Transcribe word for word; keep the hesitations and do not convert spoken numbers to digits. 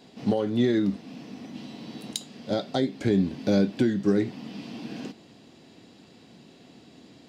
my new uh, eight pin uh, Dubry.